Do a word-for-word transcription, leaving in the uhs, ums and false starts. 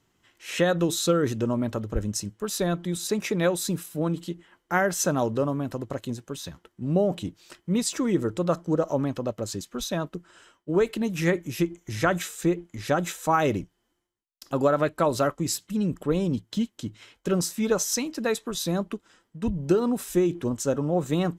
Shadow Surge, dano aumentado para vinte e cinco por cento. E o Sentinel Symphonic Arsenal, dano aumentado para quinze por cento. Monk, Mistweaver, toda a cura aumentada para seis por cento. Awakened Jadefire, agora vai causar com Spinning Crane Kick, transfira cento e dez por cento do dano feito, antes era noventa